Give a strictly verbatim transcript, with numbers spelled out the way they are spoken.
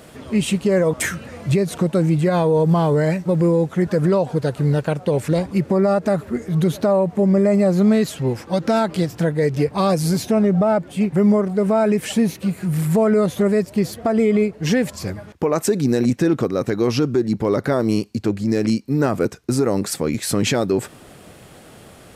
I sikierą. Dziecko to widziało, małe, bo było ukryte w lochu takim na kartofle i po latach dostało pomylenia zmysłów. O takie tragedie. A ze strony babci wymordowali wszystkich w Woli Ostrowieckiej, spalili żywcem. Polacy ginęli tylko dlatego, że byli Polakami i to ginęli nawet z rąk swoich sąsiadów.